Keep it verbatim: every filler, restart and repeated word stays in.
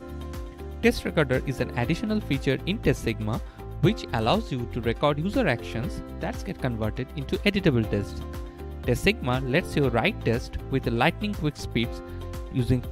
Test Recorder is an additional feature in Test Sigma which allows you to record user actions that get converted into editable tests. Test Sigma lets you write tests with lightning quick speeds using